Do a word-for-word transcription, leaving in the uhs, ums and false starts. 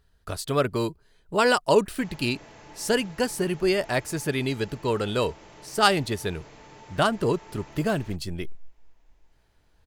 కస్టమర్కు వాళ్ళ అవుట్ఫిట్కి సరిగ్గా సరిపోయే యాక్సెసరీని వెతుక్కోవడంలో సాయం చేసాను, దాంతో తృప్తిగా అనిపించింది.